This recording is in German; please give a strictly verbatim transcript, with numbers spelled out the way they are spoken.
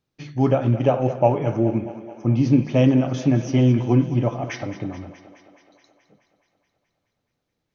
wurde ein Wiederaufbau erwogen, von diesen Plänen aus finanziellen Gründen jedoch Abstand genommen.